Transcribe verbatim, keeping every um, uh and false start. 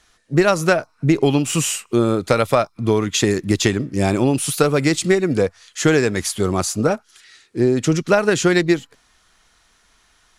Biraz da bir olumsuz e, tarafa doğru şey geçelim. Yani olumsuz tarafa geçmeyelim de şöyle demek istiyorum aslında. E, çocuklarda şöyle bir